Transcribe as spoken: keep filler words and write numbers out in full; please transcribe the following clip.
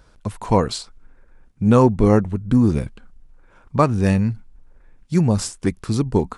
Of course, no bird would do that. But then, you must stick to the book.